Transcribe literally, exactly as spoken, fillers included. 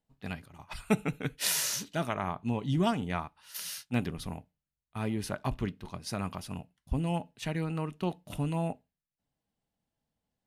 ってないからだからもう言わんや、なんていうの、そのああいうさアプリとかでさ、なんかそのこの車両に乗るとこの